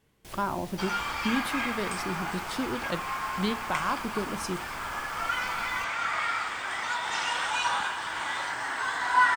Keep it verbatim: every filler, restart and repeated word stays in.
Fra over for det. MeToo-bevægelsen har betydet, at vi ikke bare begynder at sige,